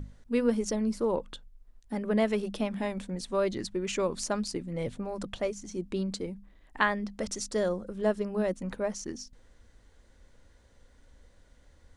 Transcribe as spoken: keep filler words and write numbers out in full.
We were his only thought, and whenever he came home from his voyages we were sure of some souvenir from all the places he had been to, and, better still, of loving words and caresses.